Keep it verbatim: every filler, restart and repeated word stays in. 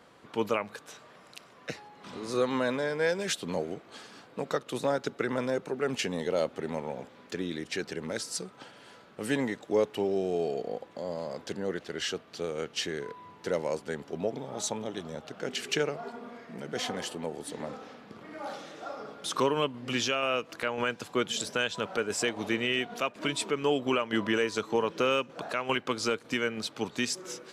под рамката? За мен не е нещо ново, но както знаете, при мен не е проблем, че не играя примерно три или четири месеца. Винаги, когато а, треньорите решат, а, че трябва аз да им помогна, аз съм на линия. Така че вчера не беше нещо ново за мен. Скоро наближава така момента, в който ще станеш на петдесет години. Това по принцип е много голям юбилей за хората, камо ли пък за активен спортист.